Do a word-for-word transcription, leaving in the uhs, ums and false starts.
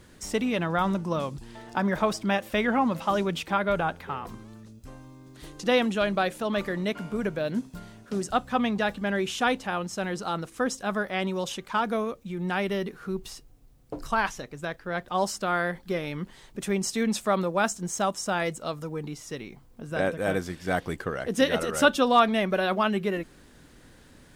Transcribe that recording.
city and around the globe. I'm your host, Matt Fagerholm of Hollywood Chicago dot com. Today I'm joined by filmmaker Nick Budabin, whose upcoming documentary Chi-Town centers on the first ever annual Chicago United Hoops Classic, is that correct? All-star game between students from the west and south sides of the Windy City. Is that That, that is exactly correct. It's, it, it's, it it's right. such a long name, but I wanted to get it.